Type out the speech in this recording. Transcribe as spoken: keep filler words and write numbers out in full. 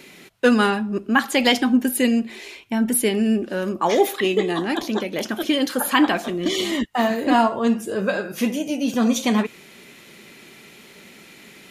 Immer. Macht's ja gleich noch ein bisschen, ja, ein bisschen ähm, aufregender, ne? Klingt ja gleich noch viel interessanter, finde ich. Äh, ja, und äh, für die, die dich noch nicht kennen, habe ich